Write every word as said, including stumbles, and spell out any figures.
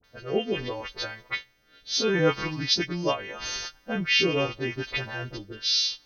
An Overlord tank? Say you have released a Goliath. I'm sure our David can handle this.